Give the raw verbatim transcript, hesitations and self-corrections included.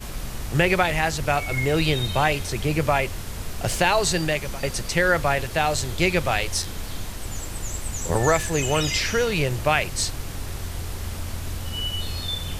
A megabyte has about a million bytes. A gigabyte, a thousand megabytes. A terabyte, a thousand gigabytes. Or roughly one trillion bytes.